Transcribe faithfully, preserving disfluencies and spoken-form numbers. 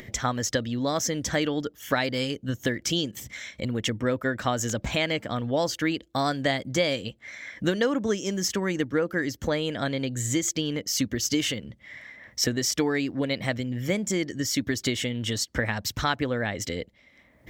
Thomas W. Lawson titled Friday the thirteenth, in which a broker causes a panic on Wall Street on that day. Though notably in the story, the broker is playing on an existing superstition. So this story wouldn't have invented the superstition, just perhaps popularized it.